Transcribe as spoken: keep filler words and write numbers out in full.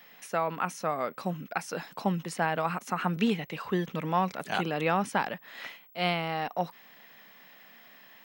som alltså, kom, alltså kompisar och alltså, han vet att det är skitnormalt att killar ja. gör så här. Eh, och